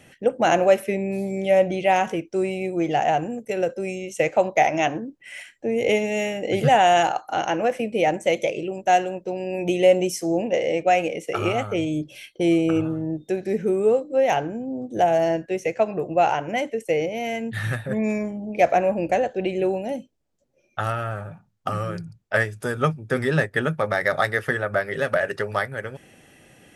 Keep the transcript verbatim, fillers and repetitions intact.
Lúc mà anh quay phim ờ, đi ra thì tôi quỳ lại ảnh kêu là tôi sẽ không cản ảnh. Tôi ê, ý là ờ, ảnh quay phim thì ảnh sẽ chạy lung ta lung tung đi lên đi xuống để quay nghệ sĩ á, À, thì thì à. tôi tôi hứa với ảnh là tôi sẽ không đụng vào ảnh ấy, tôi sẽ ừm, gặp anh Quang Hùng cái là tôi đi luôn ấy. À, ờ, ê, tôi lúc tôi nghĩ là cái lúc mà bà gặp anh cái phi là bà nghĩ là bà đã trúng mánh rồi đúng không?